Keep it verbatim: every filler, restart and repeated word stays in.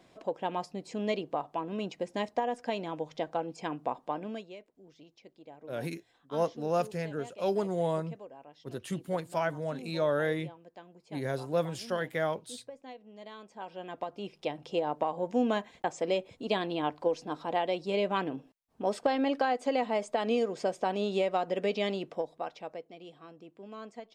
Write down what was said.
Փոքրամասնությունների պահպանումը, ինչպես նաև տարածքային ամբողջականության պահպանումը եւ ուժի չկիրառումը։ The left-hander is oh and one with a two point five one E R A. He has eleven strikeouts. Ինչպես նաև նրանց արժանապատիվ կյանքի ապահովումը, ասել է Իրանի արտգործնախարարը Երևանում։ Մոսկվայում էլ կայացել է Հայաստանի, Ռուսաստանի եւ Ադրբեջանի փոխվարչապետների հանդիպումը անցած